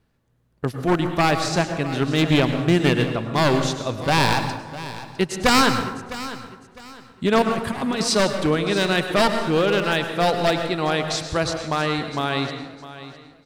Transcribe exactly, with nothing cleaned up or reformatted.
or forty-five seconds, or maybe a minute at the most of that, it's done. You know, I caught myself doing it, and I felt good, and I felt like, you know, I expressed my my